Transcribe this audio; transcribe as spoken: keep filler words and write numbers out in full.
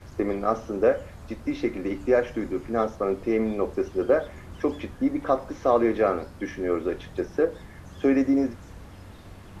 sisteminin aslında ciddi şekilde ihtiyaç duyduğu finansmanın temin noktasında da çok ciddi bir katkı sağlayacağını düşünüyoruz açıkçası. Söylediğiniz